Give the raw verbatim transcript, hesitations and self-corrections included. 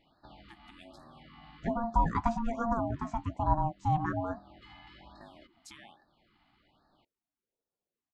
本当、私に花を持たせてくれる系マンは